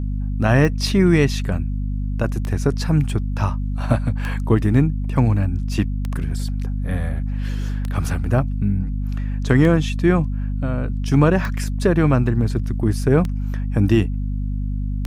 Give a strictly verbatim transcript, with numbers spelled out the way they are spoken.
나의 치유의 시간, 따뜻해서 참 좋다. 골디는 평온한 집, 그러셨습니다. 예, 감사합니다. 음, 정혜연 씨도요, 어, 주말에 학습 자료 만들면서 듣고 있어요. 현디,